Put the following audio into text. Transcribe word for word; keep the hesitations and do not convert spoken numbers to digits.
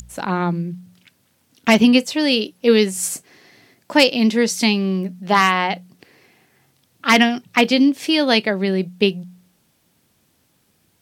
Um, I think it's really, it was quite interesting that I don't, I didn't feel like a really big